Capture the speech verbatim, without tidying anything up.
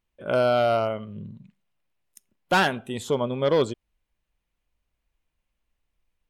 eh, tanti, insomma, numerosi